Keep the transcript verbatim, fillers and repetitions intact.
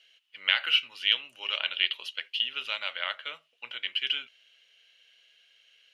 Im Märkischen Museum wurde eine Retrospektive seiner Werke unter dem Titel